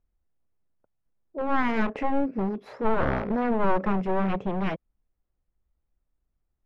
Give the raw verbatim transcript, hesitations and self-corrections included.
哇，真不错，那我感觉还挺感